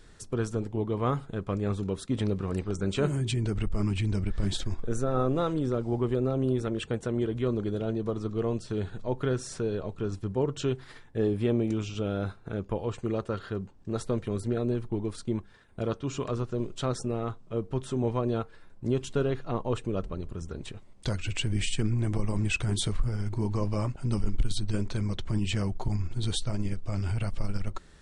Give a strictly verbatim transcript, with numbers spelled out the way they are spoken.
Prezydent Głogowa, pan Jan Zubowski. Dzień dobry, panie prezydencie. Dzień dobry panu, dzień dobry państwu. Za nami, za Głogowianami, za mieszkańcami regionu generalnie bardzo gorący okres, okres wyborczy. Wiemy już, że po ośmiu latach nastąpią zmiany w głogowskim ratuszu, a zatem czas na podsumowania nie czterech, a ośmiu lat, panie prezydencie. Tak, rzeczywiście wolą mieszkańców Głogowa nowym prezydentem od poniedziałku zostanie pan Rafał Rok.